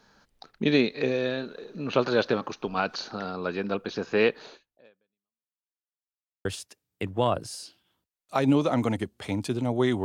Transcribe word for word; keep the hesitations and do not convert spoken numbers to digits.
Miri, eh, nosaltres ja estem acostumats, eh, la gent del P S C. First, it was. I know that I'm going to get painted in a way